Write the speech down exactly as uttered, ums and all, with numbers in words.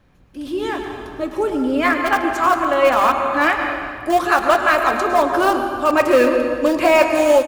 เฮียไม่พูดอย่างนี้ไม่รับผิดชอบกันเลยเหรอฮะกูขับรถมาสองชั่วโมงครึ่งพอมาถึงมึงเทกู